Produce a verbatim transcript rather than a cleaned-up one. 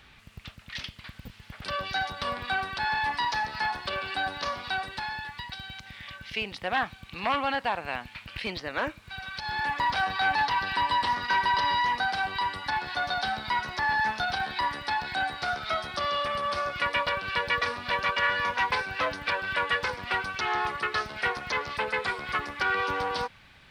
Fins demà. Molt bona tarda. Fins demà.